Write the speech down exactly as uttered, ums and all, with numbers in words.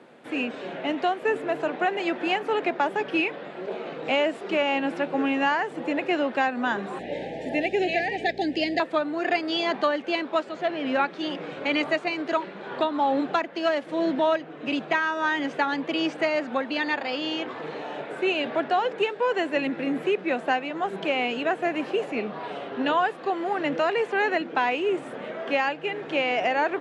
Sí, entonces me sorprende. Yo pienso lo que pasa aquí es que nuestra comunidad se tiene que educar más. Se tiene que educar. Esa contienda fue muy reñida todo el tiempo. Esto se vivió aquí en este centro como un partido de fútbol. Gritaban, estaban tristes, volvían a reír. Sí, por todo el tiempo, desde el principio, sabíamos que iba a ser difícil. No es común en toda la historia del país que alguien que era